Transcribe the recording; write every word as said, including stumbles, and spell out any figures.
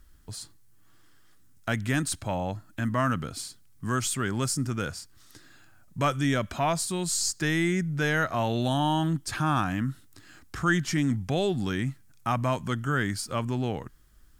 against Paul and Barnabas. Verse three, listen to this. But the apostles stayed there a long time, preaching boldly about the grace of the Lord.